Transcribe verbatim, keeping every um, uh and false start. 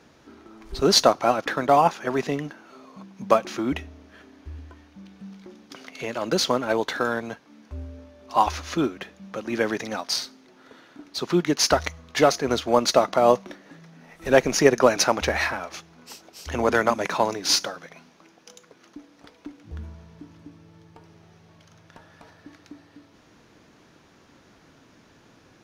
So this stockpile, I've turned off everything but food. And on this one, I will turn off food, but leave everything else. So food gets stuck just in this one stockpile, and I can see at a glance how much I have, and whether or not my colony is starving.